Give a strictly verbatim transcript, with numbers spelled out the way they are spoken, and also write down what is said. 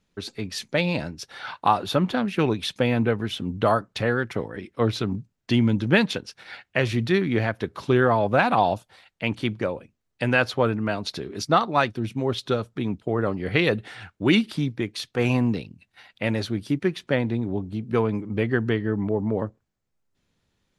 expands. Uh, sometimes you'll expand over some dark territory or some demon dimensions. As you do, you have to clear all that off and keep going. And that's what it amounts to. It's not like there's more stuff being poured on your head. We keep expanding. And as we keep expanding, we'll keep going bigger, bigger, more, more.